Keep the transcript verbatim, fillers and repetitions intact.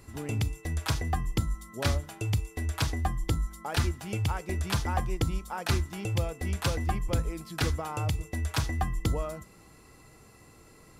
Green. One. I get deep, I get deep, I get deep, I get deeper, deeper, deeper into the vibe. What?